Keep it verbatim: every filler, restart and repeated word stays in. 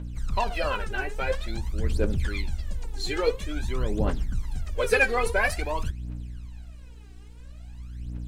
Call John at nine five two, four seven three, zero two zero one. Wayzata Girls Basketball.